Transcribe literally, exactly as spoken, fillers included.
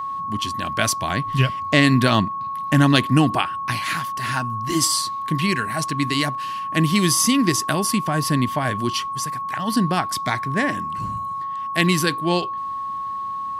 which is now Best Buy. Yeah. And um, and I'm like, no, pa, I have to have this computer. It has to be the app. And he was seeing this L C five seventy-five, which was like a thousand bucks back then. And he's like, well,